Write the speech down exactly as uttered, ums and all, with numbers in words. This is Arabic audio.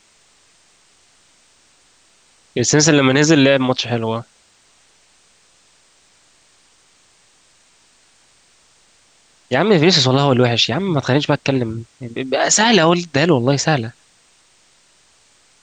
ياسين لما نزل لعب ماتش حلو. يا عم فينيسيوس والله هو الوحش، يا عم ما تخلينيش بقى اتكلم، بقى سهله اقول اديها له، والله سهله.